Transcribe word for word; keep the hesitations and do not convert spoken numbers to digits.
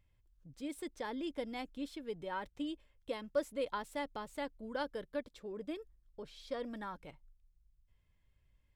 जिस चाल्ली कन्नै किश विद्यार्थी कैंपस दे आस्सै पास्सै कूड़ा करकट छोड़दे न, ओह् शर्मनाक ऐ।